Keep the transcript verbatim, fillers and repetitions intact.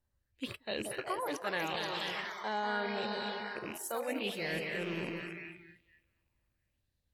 because the power's been out. Um, so windy here.